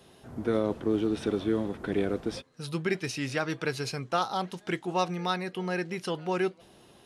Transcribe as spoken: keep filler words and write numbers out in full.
да продължа да се развивам в кариерата си. С добрите си изяви през есента Антов прикова вниманието на редица отбори от